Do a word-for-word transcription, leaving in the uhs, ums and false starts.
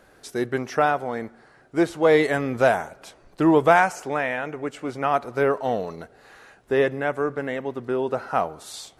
They'd been traveling this way and that, through a vast land which was not their own. They had never been able to build a house.